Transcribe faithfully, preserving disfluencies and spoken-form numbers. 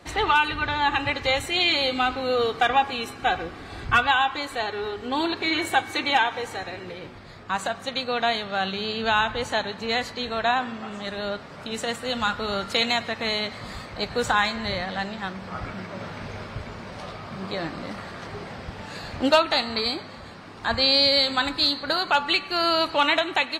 వాళ్ళు కూడా హండ్రెడ్ చేసి మాకు తర్వాత ఇస్తారు. అవి ఆపేశారు. నూలుకి సబ్సిడీ ఆపేశారండి. ఆ సబ్సిడీ కూడా ఇవ్వాలి, ఇవి ఆపేశారు. జిఎస్టీ కూడా మీరు తీసేసి మాకు చేనేతకి ఎక్కువ సాయం చేయాలని అనుకుంటున్నాను. ఇంకేమండి, ఇంకొకటండి, అది మనకి ఇప్పుడు పబ్లిక్ కొనడం తగ్గి